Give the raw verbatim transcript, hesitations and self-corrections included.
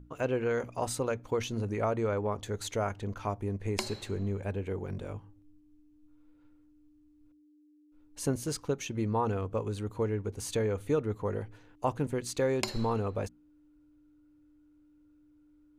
Editor, I'll select portions of the audio I want to extract and copy and paste it to a new editor window. Since this clip should be mono but was recorded with the stereo field recorder, I'll convert stereo to mono by